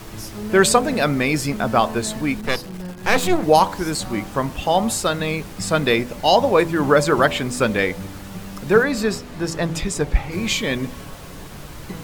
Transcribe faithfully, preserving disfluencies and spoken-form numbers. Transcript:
There's something amazing about this week. As you walk through this week, from Palm Sunday, Sunday all the way through Resurrection Sunday, there is this, this anticipation